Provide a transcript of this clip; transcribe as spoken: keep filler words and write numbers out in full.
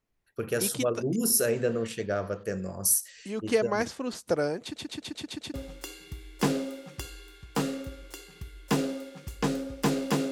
porque a e sua que... luz ainda não chegava até nós. E o que então... é mais frustrante...